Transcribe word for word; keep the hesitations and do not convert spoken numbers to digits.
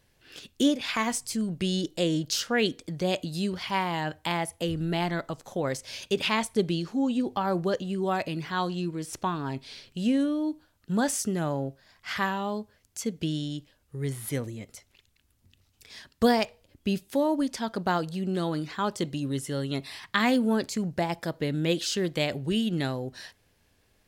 It has to be a trait that you have as a matter of course. It has to be who you are, what you are, and how you respond. You must know how to be resilient. But before we talk about you knowing how to be resilient, I want to back up and make sure that we know